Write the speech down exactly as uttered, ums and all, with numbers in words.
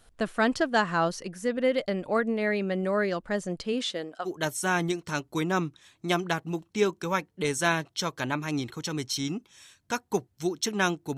The front of the house exhibited an ordinary manorial presentation of... đặt ra những tháng cuối năm nhằm đạt mục tiêu kế hoạch đề ra cho cả năm hai nghìn không trăm mười chín. Các cục vụ chức năng của